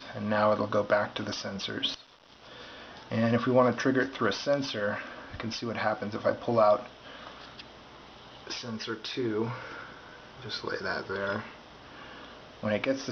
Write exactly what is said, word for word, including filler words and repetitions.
and now it'll go back to the sensors. And if we want to trigger it through a sensor, you can see what happens if I pull out sensor two, just lay that there. When it gets the